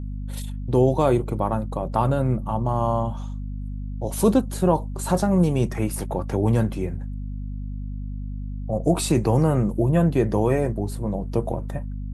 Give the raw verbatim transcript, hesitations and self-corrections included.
너가 이렇게 말하니까 나는 아마 어, 푸드트럭 사장님이 돼 있을 것 같아, 오 년 뒤에는. 어, 혹시 너는 오 년 뒤에 너의 모습은 어떨 것 같아?